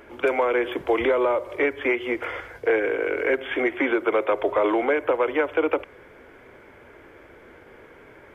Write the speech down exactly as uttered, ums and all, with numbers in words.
Δεν μου αρέσει πολύ, αλλά έτσι, έχει, ε, έτσι συνηθίζεται να τα αποκαλούμε. Τα βαριά αυθαίρετα